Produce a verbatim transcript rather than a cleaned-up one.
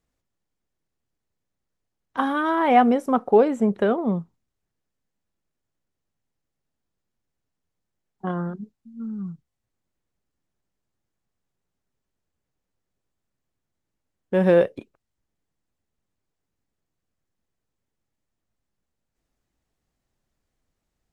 Ah, é a mesma coisa, então? Ah, aham.